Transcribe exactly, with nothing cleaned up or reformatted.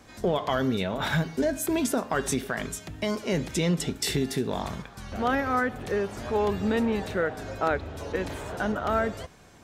Or our meal. Let's make some artsy friends. And it didn't take too, too long. My art is called miniature art. It's an art